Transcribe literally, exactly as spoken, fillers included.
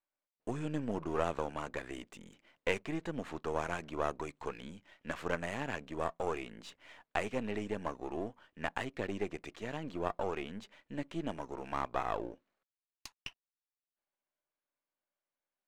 Uyu ni mundu urathoma ngathĩti, ekĩrĩte mũbuto wa rangi wa ngoikoni na burana ya rangi wa orange, aiganĩrĩire magũrũ na aikarĩire gĩtĩ kĩa rangi wa orange na kĩna magũrũ ma mbaũ.